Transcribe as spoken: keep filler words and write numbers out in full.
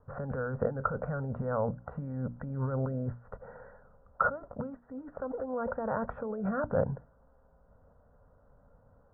offenders in the Cook County Jail to be released. Could we see something like that actually happen?